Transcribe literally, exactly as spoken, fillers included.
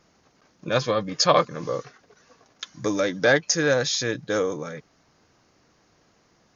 And that's what I be talking about. But like back to that shit though, like